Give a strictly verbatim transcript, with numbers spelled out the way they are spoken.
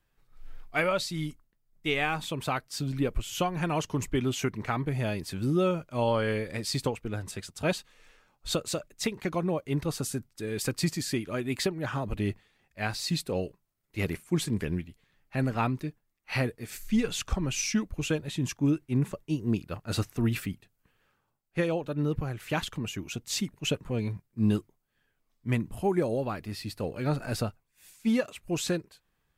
Og jeg vil også sige, det er som sagt tidligere på sæsonen. Han har også kun spillet sytten kampe her indtil videre, og øh, sidste år spillede han seksogtres. Så, så ting kan godt nå at ændre sig statistisk set, og et eksempel, jeg har på det, er sidste år. Det her det er fuldstændig vanvittigt. Han ramte firs komma syv procent af sine skud inden for en meter, altså tre feet. Her i år der er den nede på halvfjerds komma syv, så ti procentpoint ned. Men prøv lige at overveje det sidste år. Ikke? Altså firs procent